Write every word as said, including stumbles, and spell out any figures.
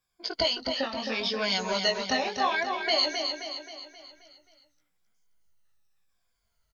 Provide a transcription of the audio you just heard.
Muito tempo que eu não vejo ela. Deve estar enorme mesmo.